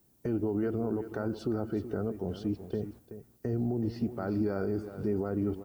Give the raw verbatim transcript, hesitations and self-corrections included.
El gobierno local sudafricano consiste en municipalidades de varios